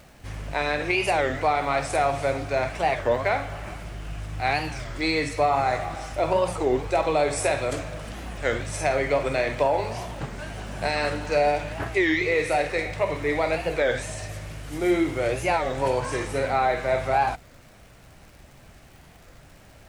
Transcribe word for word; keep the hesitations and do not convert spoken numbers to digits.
And he's owned by myself and uh, Claire Crocker. And he is by a horse called double oh seven, that's how he got the name Bond. And uh, he is, I think, probably one of the best movers, young horses that I've ever had.